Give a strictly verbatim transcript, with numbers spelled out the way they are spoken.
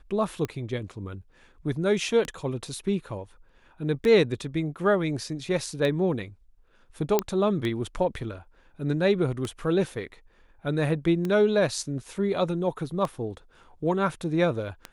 bluff-looking gentleman, with no shirt-collar to speak of, and a beard that had been growing since yesterday morning. For Doctor Lumbey was popular, and the neighbourhood was prolific, and there had been no less than three other knockers muffled, one after the other,